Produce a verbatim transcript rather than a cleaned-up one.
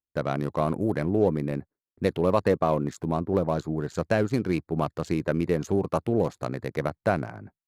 tehtävään, joka on uuden luominen, ne tulevat epäonnistumaan tulevaisuudessa täysin riippumatta siitä, miten suurta tulosta ne tekevät tänään.